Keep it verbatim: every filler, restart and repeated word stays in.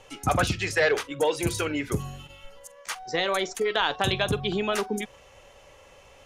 Abaixo de zero, igualzinho o seu nível. Zero à esquerda, tá ligado que rimando comigo?